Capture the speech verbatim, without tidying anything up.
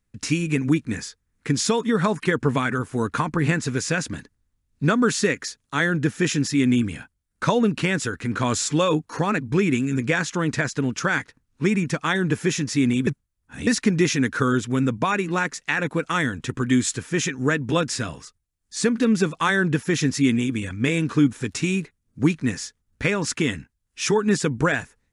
fatigue, and weakness. Consult your healthcare provider for a comprehensive assessment. Number six. Iron deficiency anemia. Colon cancer can cause slow, chronic bleeding in the gastrointestinal tract, leading to iron deficiency anemia. This condition occurs when the body lacks adequate iron to produce sufficient red blood cells. Symptoms of iron deficiency anemia may include fatigue, weakness, pale skin, shortness of breath,